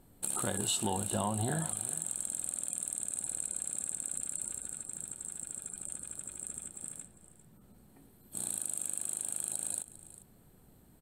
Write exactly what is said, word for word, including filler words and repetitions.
Try to slow it down here.